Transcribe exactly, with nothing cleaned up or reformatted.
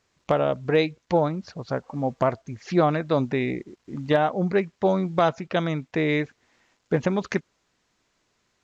para breakpoints, o sea, como particiones, donde ya un breakpoint básicamente es, pensemos que